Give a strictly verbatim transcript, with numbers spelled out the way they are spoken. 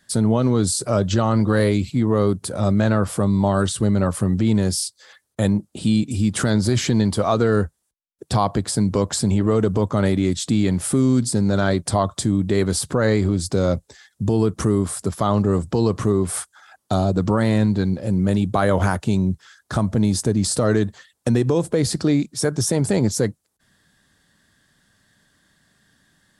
And one was uh, John Gray. He wrote uh, Men Are From Mars, Women Are From Venus. And he he transitioned into other topics and books. And he wrote a book on A D H D and foods. And then I talked to Dave Asprey, who's the Bulletproof, the founder of Bulletproof, uh, the brand and, and many biohacking companies that he started. And they both basically said the same thing. It's like,